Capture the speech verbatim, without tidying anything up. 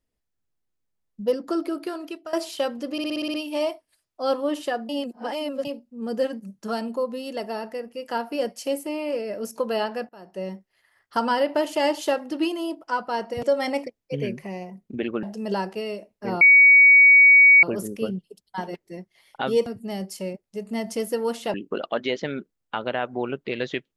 बिल्कुल, क्योंकि उनके पास शब्द भी है और वो शब्द मधुर ध्वन को भी लगा करके काफी अच्छे से उसको बयां कर पाते हैं। हमारे पास शायद शब्द भी नहीं आ पाते हैं, तो मैंने करके देखा है, हम्म बिल्कुल शब्द मिला के आ, बिल्कुल उसकी बिल्कुल। गीत बना देते हैं। अब ये तो इतने अच्छे, जितने अच्छे से वो शब्द। बिल्कुल, और जैसे म- अगर आप बोलो टेलर स्विफ्ट